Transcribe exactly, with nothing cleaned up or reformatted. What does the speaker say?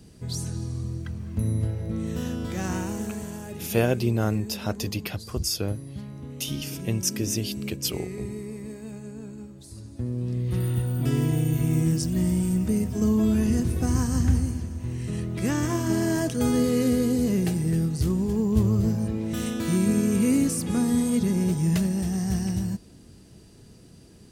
Ferdinand hatte die Kapuze tief ins Gesicht gezogen.